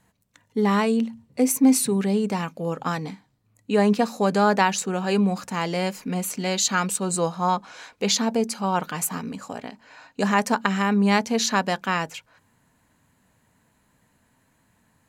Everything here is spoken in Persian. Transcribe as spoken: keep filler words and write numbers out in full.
لیل اسم سوره‌ای در قرآنه، یا اینکه خدا در سوره‌های مختلف مثل شمس و ضحی به شب تار قسم می‌خوره، یا حتی اهمیت شب قدر.